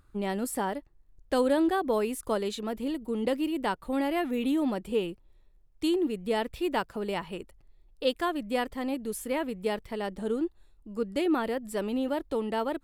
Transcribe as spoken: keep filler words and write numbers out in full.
न्यानुसार, Tauranga boys कॉलेजमधील गुंडगिरी दाखवणाऱ्या व्हिडिओमध्ये तीन विद्यार्थी दाखवले आहेत, एका विद्यार्थ्याने दुसऱ्या विद्यार्थ्याला धरून गुद्दे मारत जमिनीवर तोंडावर